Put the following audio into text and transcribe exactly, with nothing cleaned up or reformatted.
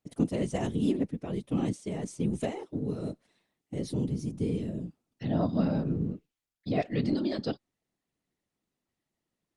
quand elles arrivent, la plupart du temps, c'est assez ouvert ou euh, elles ont des idées euh... Alors, euh, il y a le dénominateur